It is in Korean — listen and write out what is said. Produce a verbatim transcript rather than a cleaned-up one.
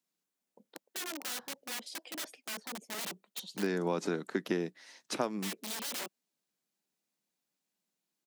특별한 걸 하고 시작해봤을 때 사람 제일 못 붙였어요. 네, 맞아요. 그게 참